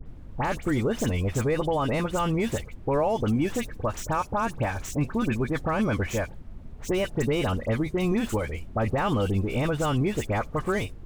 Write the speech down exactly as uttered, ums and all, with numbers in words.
Ad-free listening is available on Amazon Music, for all the music plus top podcasts included with your Prime membership. Stay up to date on everything newsworthy by downloading the Amazon Music app for free.